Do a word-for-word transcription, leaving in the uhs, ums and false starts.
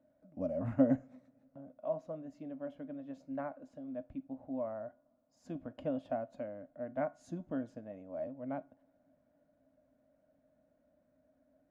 whatever. Also in this universe, we're going to just not assume that people who are super kill shots are, are not supers in any way. We're not...